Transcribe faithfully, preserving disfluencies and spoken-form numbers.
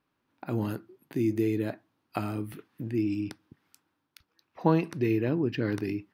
I want the data of the point data, which are the